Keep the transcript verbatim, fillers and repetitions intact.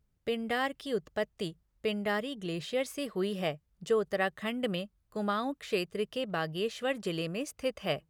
पिंडार की उत्पत्ति पिंडारी ग्लेशियर से हुई है जो उत्तराखंड में कुमाऊँ क्षेत्र के बागेश्वर जिले में स्थित है।